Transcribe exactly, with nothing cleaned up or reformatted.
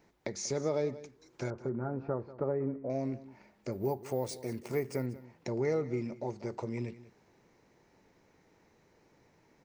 exacerbate the financial strain on the workforce and threaten the well-being of the community.